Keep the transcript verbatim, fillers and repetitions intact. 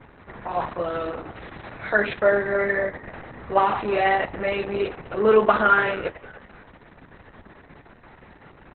off of Hirschberger, Lafayette, maybe a little behind.